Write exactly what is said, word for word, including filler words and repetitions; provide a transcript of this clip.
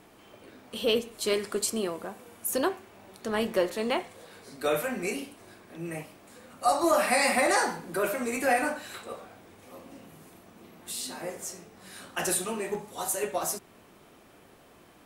हे चल, कुछ नहीं होगा। सुनो, तुम्हारी गर्लफ्रेंड है? गर्लफ्रेंड मेरी? नहीं। अब है है ना, गर्लफ्रेंड मेरी तो है ना, शायद से। अच्छा सुनो, मेरे को बहुत सारे पास